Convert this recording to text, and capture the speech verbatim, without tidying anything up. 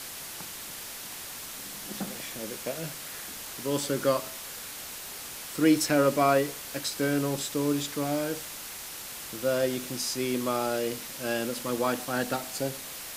Show a bit better. We've also got three terabyte external storage drive. There you can see my uh, that's my Wi-Fi adapter.